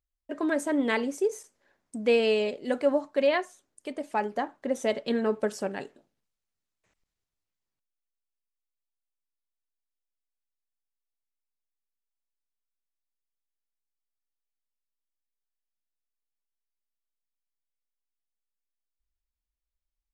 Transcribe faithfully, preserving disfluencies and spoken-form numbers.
como ese análisis de lo que vos creas que te falta crecer en lo personal.